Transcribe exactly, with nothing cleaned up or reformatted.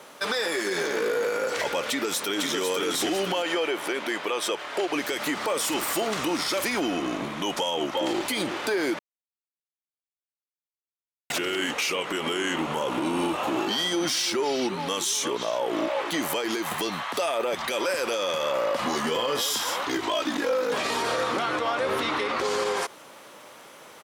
A partir das treze horas, o maior evento em praça pública que Passo Fundo já viu. No palco, Quinteto D J Chapeleiro Maluco e o show nacional que vai levantar a galera. Munhoz e Mariano. Agora eu fiquei doido.